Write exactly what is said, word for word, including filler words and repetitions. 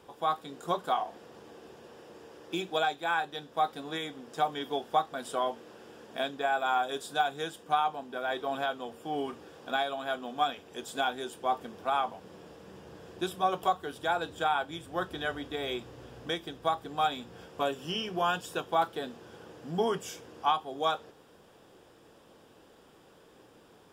a fucking cookout. Eat what I got and then fucking leave and tell me to go fuck myself. And that uh, it's not his problem that I don't have no food and I don't have no money. It's not his fucking problem. This motherfucker's got a job. He's working every day, making fucking money. But he wants to fucking mooch off of what